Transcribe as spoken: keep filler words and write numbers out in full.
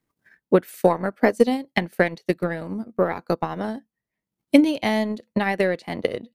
Would former president and friend to the groom, Barack Obama? In the end, neither attended.